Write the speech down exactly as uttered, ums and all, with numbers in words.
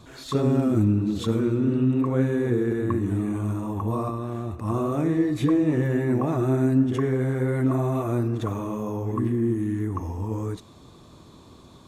深深为耶和华，百千万劫难遭遇我。